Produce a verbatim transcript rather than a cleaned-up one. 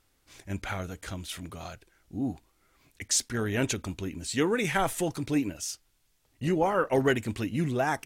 and power that comes from God. Ooh, experiential completeness. You already have full completeness. You are already complete. You lack